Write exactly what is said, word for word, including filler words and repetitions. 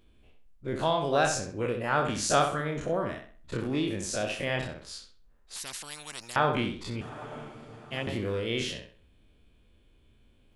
The convalescent would it now be suffering and torment to believe in such phantoms? Suffering would it now be to me and humiliation.